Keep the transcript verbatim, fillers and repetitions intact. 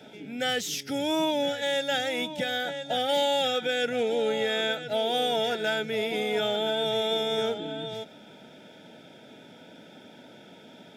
نشکو الیک آبروی عالمیان.